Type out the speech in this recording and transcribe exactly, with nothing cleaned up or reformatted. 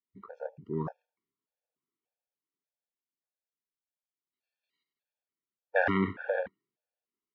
coisa boa. É, é.